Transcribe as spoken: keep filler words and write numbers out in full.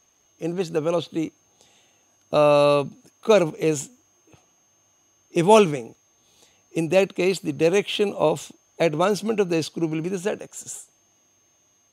in which the velocity uh, curve is evolving. In that case, the direction of advancement of the screw will be the z axis.